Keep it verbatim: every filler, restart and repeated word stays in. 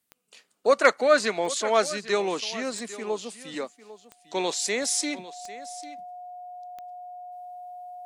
Outra coisa, irmãos, Outra são coisa, as ideologias, irmãos, são as e, ideologias filosofia. e filosofia. Colossenses